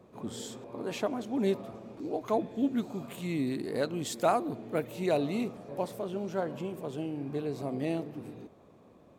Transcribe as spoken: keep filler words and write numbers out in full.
para deixar mais bonito. Um local público que é do Estado, para que ali possa fazer um jardim, fazer um embelezamento.